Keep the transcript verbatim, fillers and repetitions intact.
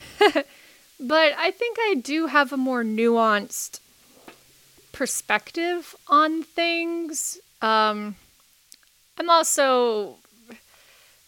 But I think I do have a more nuanced perspective on things. Um, I'm also